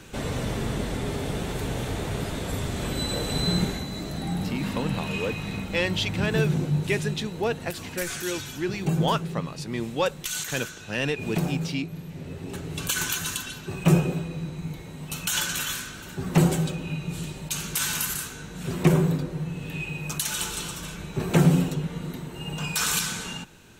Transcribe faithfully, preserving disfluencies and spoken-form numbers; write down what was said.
T-phone Hollywood, and she kind of gets into what extraterrestrials really want from us. I mean, what kind of planet would E T